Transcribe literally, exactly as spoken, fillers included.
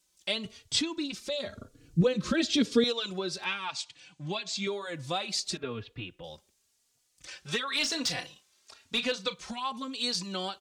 And to be fair, when Chrystia Freeland was asked, what's your advice to those people? There isn't any, because the problem is not